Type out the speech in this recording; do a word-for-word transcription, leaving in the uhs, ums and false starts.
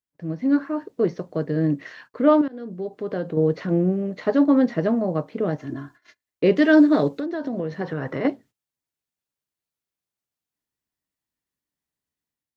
같은 거 생각하고 있었거든. 그러면은 무엇보다도 장 자전거면 자전거가 필요하잖아. 애들은 한 어떤 자전거를 사 줘야 돼?